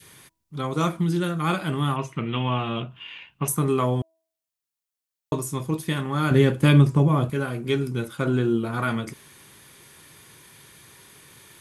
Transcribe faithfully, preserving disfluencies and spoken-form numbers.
لو تعرف مزيل العرق انواع اصلا، اللي هو اصلا لو بس المفروض في انواع اللي هي بتعمل طبقه كده على الجلد تخلي العرق ما